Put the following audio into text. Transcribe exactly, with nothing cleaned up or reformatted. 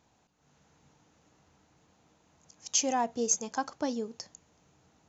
вчера песня как поют